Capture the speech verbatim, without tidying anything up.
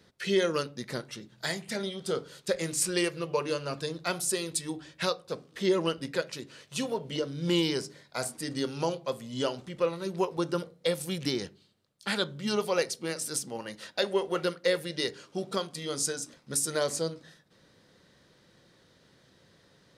parent the country. I ain't telling you to, to enslave nobody or nothing. I'm saying to you, help to parent the country. You will be amazed as to the amount of young people, and I work with them every day. I had a beautiful experience this morning. I work with them every day, who come to you and says, Mister Nelson,